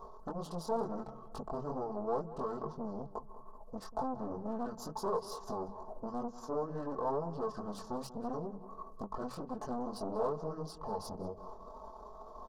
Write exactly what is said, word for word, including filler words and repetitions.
It was decided to put him on the right diet of milk, which proved an immediate success, for within forty-eight hours after his first meal, the patient became as lively as possible.